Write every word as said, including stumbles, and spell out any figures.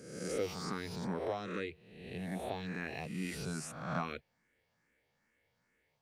of science more broadly, and you can find that at Mises dot